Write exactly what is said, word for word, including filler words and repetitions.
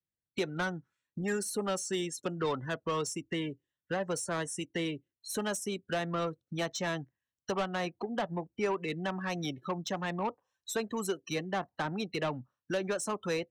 Tiềm năng như Sonasi Vân Đồn Hyper City, Riverside City, Sonasi Primer Nha Trang. Tập đoàn này cũng đặt mục tiêu đến năm hai nghìn không trăm hai mươi mốt, doanh thu dự kiến đạt tám nghìn tỷ đồng, lợi nhuận sau thuế